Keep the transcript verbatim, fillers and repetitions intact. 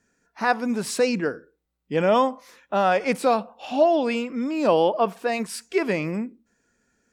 having the Seder, you know? Uh, it's a holy meal of thanksgiving